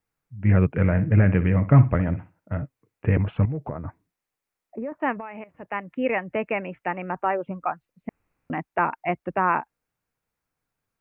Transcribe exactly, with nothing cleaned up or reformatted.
vihatut eläin, eläinten vihan kampanjan ää, teemassa mukana. Jossain vaiheessa tämän kirjan tekemistä, niin mä tajusin kanssa sen, että, että tämä